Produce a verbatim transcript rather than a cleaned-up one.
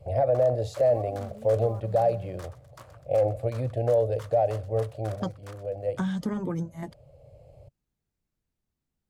have an understanding for him to guide you and for you to know that God is working with you and that あトランポリンね